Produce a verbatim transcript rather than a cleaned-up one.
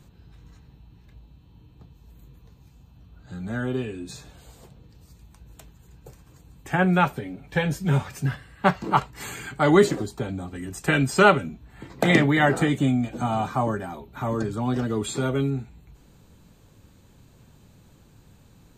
And there it is. ten nothing. ten, no, it's not. I wish it was ten nothing. It's ten seven. And we are taking uh, Howard out. Howard is only going to go seven.